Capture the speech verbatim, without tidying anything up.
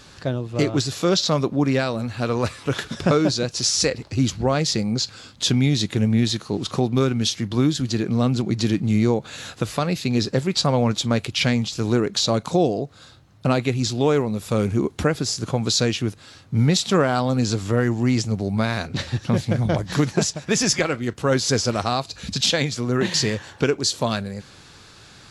kind of... Uh... It was the first time that Woody Allen had allowed a composer to set his writings to music in a musical. It was called Murder Mystery Blues. We did it in London. We did it in New York. The funny thing is, every time I wanted to make a change to the lyrics, I call and I get his lawyer on the phone, who prefaces the conversation with, Mister Allen is a very reasonable man. I'm thinking, oh my goodness, this is going to be a process and a half to change the lyrics here. But it was fine in it.